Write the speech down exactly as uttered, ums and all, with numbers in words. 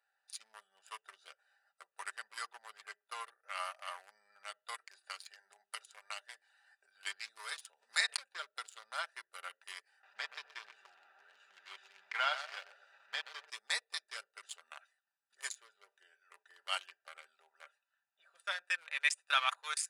hicimos nosotros, a, a, por ejemplo, yo como director a, a un actor que está haciendo un personaje, le digo eso, métete al personaje para que, métete en su, en su idiosincrasia, métete, métete al personaje. Eso es lo que, lo que vale para el doblaje. Y justamente en, en este trabajo es